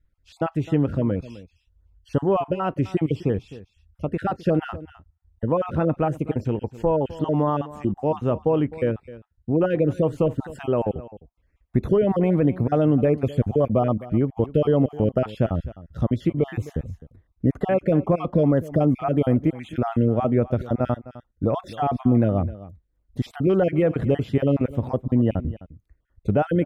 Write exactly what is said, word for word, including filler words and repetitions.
שנת תשעים וחמש. שבוע הבא תשעים ושש. חתיכת שנה. יבוא לכאן לפלסטיקן של רוקפור, שלמה ארצי, ברוזה, פוליקר, ואולי גם סוף סוף נצא לאור. פיתחו יומנים ונקבע לנו דייט לשבוע הבא, בדיוק באותו יום ובאותה שעה, חמישי בעשר. נתקהל כאן כל הקומץ, כאן ברדיו האינטימי שלנו, רדיו התחנה, לעוד שעה במנהרה. תשתדלו להגיע בכדי שיהיה לנו לפחות מניין. תודה למי